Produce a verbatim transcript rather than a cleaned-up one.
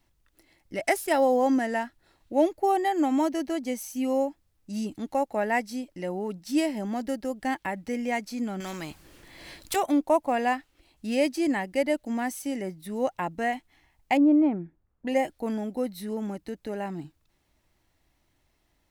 Le esia wɔwɔ me la, wo ŋkuwo nenɔ mɔdodo dzesiwo yi ŋkɔkɔ la dzi le wo dziehe mɔdodo gã adelia dzi nɔnɔ me. Tso ŋkɔkɔ la, yi edzi nàge ɖe Kumasi le duwo abe Enyinim kple Konongo duwo me toto la me.